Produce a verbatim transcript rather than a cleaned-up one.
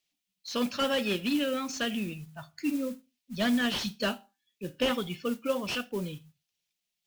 Son travail est vivement salué par Kunio Yanagita, le père du folklore japonais.